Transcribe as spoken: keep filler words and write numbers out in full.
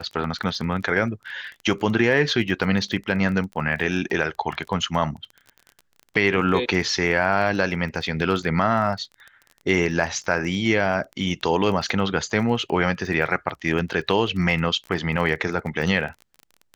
las personas que nos estemos encargando. Yo pondría eso y yo también estoy planeando en poner el, el alcohol que consumamos. Pero lo Ok. que sea la alimentación de los demás, eh, la estadía y todo lo demás que nos gastemos, obviamente sería repartido entre todos, menos pues mi novia que es la cumpleañera.